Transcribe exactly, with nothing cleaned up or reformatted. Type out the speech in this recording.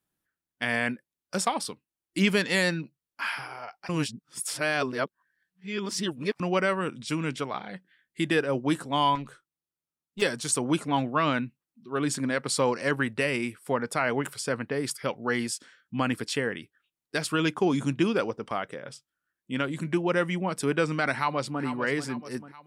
And that's awesome. Even in, uh, I was sadly, he let's see, or whatever, June or July, he did a week long, yeah, just a week long run, releasing an episode every day for an entire week for seven days to help raise money for charity. That's really cool. You can do that with the podcast. You know, you can do whatever you want to. It doesn't matter how much money how you raise. Money, and it, money,